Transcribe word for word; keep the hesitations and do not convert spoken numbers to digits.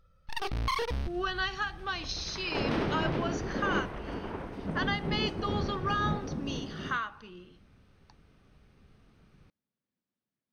When I had my sheep, I was happy, and I made those around me happy.